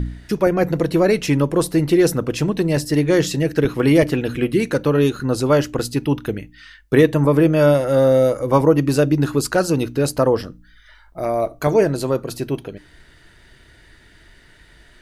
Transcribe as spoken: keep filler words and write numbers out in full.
Хочу поймать на противоречии, но просто интересно, почему ты не остерегаешься некоторых влиятельных людей, которых называешь проститутками? При этом во время, э, во вроде безобидных высказываний ты осторожен. Э, кого я называю проститутками?